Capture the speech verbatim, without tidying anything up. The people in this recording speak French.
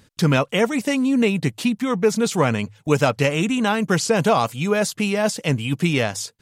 to mail everything you need to keep your business running with up to eighty-nine percent off U S P S and U P S.